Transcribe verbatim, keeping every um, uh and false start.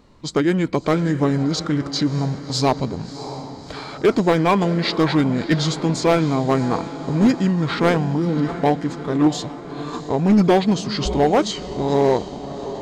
Состояние тотальной войны с коллективным Западом. Это война на уничтожение, экзистенциальная война. Мы им мешаем, мы у них палки в колесах. Мы не должны существовать.